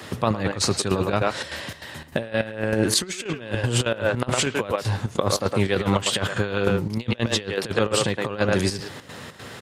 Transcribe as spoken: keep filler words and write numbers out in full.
pana jako socjologa. Słyszymy, że na przykład w ostatnich wiadomościach nie będzie tegorocznej kolendy wizyty